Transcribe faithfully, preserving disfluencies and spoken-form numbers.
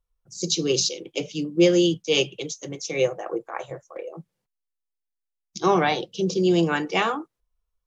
situation if you really dig into the material that we've got here for you. All right, continuing on down.